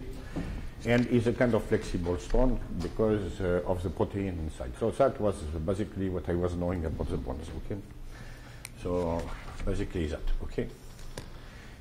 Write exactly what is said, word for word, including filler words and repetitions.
and is a kind of flexible stone because uh, of the protein inside. So that was basically what I was knowing about the bones. Okay, so basically that. Okay,